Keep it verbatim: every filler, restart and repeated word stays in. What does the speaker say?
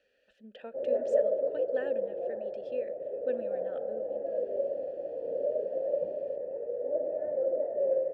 and talked to himself quite loud enough for me to hear when we were not moving.